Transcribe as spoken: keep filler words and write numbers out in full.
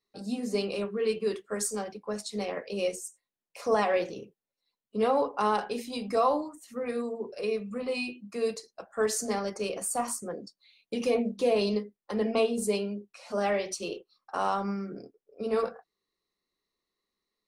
using a really good personality questionnaire is clarity. You know, uh, if you go through a really good personality assessment, you can gain an amazing clarity. Um, you know,